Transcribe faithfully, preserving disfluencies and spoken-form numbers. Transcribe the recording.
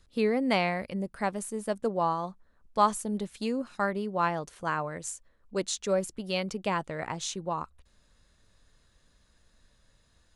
Here and there, in the crevices of the wall, blossomed a few hardy wildflowers, which Joyce began to gather as she walked.